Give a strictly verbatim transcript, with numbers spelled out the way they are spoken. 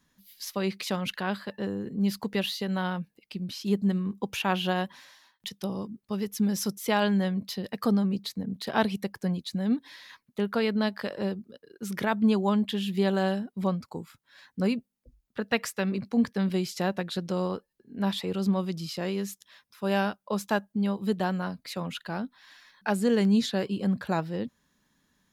w swoich książkach. Nie skupiasz się na jakimś jednym obszarze, czy to powiedzmy socjalnym, czy ekonomicznym, czy architektonicznym, tylko jednak zgrabnie łączysz wiele wątków. No i pretekstem i punktem wyjścia także do naszej rozmowy dzisiaj jest twoja ostatnio wydana książka Azyle, nisze i enklawy.